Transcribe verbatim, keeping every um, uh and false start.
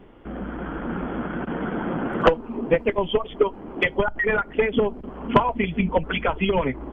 de este consorcio que pueda tener acceso fácil, sin complicaciones.